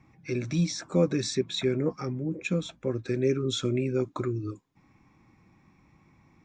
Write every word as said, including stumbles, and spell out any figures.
El disco decepcionó a muchos por tener un sonido crudo.